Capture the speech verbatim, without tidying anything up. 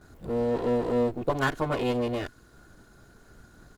เออเออเออกูต้องงัดเข้ามาเองเลยเนี่ย